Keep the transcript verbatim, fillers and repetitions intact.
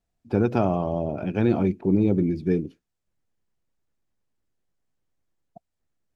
ثلاثة أغاني أيقونية بالنسبة لي.